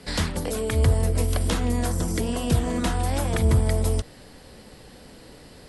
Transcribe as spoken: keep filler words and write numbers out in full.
Everything I see in my head.